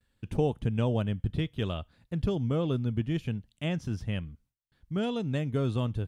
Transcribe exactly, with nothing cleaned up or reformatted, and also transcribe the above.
to talk to no one in particular until Merlin the magician answers him. Merlin then goes on to